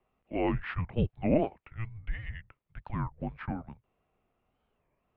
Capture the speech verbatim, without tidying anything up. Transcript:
I should hope not, indeed, declared one Sherman.